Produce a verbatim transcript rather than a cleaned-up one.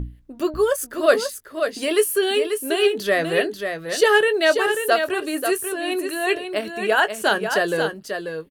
بہٕ گوس خۄش خۄش ییٚلہ سٲنۍ نٔوۍ ڈرایورن شہرٕ نیبر سفرٕ وز سٲنۍ گٲڑۍ احتیاط سان چلٲو۔